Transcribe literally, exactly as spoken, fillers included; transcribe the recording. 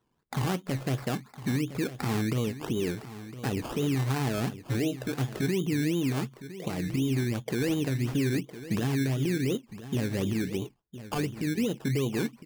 Hata sasa mtu aondoe kiu. Alisema haya huku akirudi nyuma kwa ajili ya kulenga vizuri ganda lile la zabibu. Alikimbia kidogo